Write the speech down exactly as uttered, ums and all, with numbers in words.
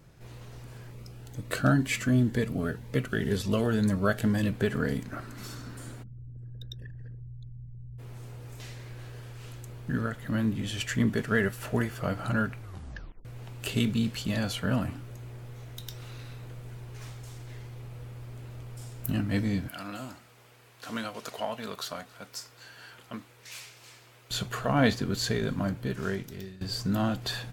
The current stream bitrate is lower than the recommended bitrate. We recommend use a stream bitrate of forty-five hundred K B P S, really. Yeah, maybe, I don't know. Tell me what the quality looks like. That's, I'm surprised it would say that my bitrate is not